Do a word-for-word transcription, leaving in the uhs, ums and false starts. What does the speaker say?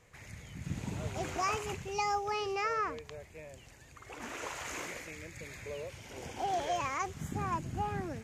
It doesn't blowing up. As I can. You've seen them things blow up before. Yeah, upside down.